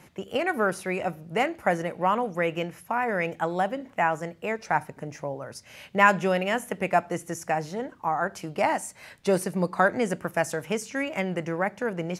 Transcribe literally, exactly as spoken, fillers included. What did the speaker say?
the anniversary of then-President Ronald Reagan firing eleven thousand air traffic controllers. Now joining us to pick up this discussion are our two guests. Joseph McCartin is a professor of history and the director of the